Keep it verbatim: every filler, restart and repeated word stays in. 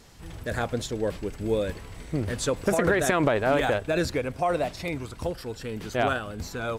that happens to work with wood. Hmm. And so part That's a great soundbite. I like yeah, that. That is good. And part of that change was a cultural change as yeah. well. And so